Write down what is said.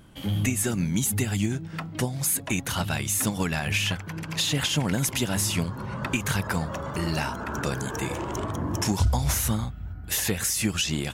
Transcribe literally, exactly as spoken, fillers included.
Des hommes mystérieux pensent et travaillent sans relâche, cherchant l'inspiration et traquant la bonne idée, pour enfin faire surgir